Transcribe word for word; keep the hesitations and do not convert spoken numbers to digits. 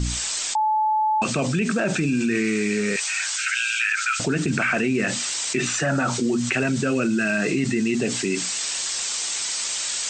طب ليك بقى في المأكولات البحرية السمك والكلام ده ولا ايه دنيتك فيه؟